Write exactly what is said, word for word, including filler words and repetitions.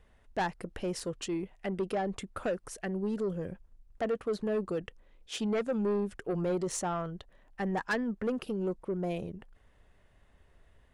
back a pace or two and began to coax and wheedle her, but it was no good. She never moved or made a sound, and the unblinking look remained.